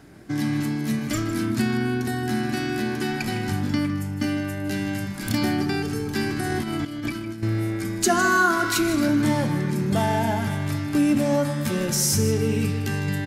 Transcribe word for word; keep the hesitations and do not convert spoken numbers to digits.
Don't you remember we built this city